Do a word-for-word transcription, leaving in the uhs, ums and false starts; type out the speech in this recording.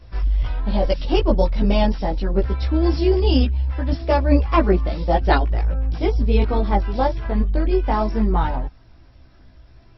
It has a capable command center with the tools you need for discovering everything that's out there. This vehicle has less than thirty thousand miles.